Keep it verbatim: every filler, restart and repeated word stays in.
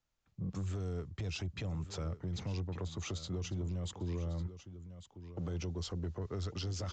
w pierwszej piątce, więc może po prostu wszyscy doszli do wniosku, że obejrzą go sobie, że za